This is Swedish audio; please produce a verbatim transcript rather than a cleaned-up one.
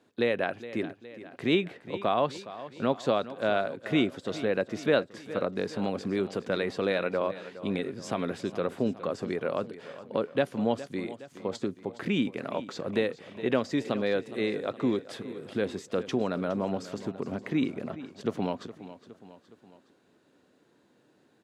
leder till krig och kaos, men också att äh, krig förstås leder till svält för att det är så många som blir utsatta eller isolerade och inget samhälle slutar att funka och så vidare. Och, och därför måste vi få slut på krigen också. Det, det de sysslar med att är akut lösa situationer, men att man måste få slut på de här krigen. Så då får man också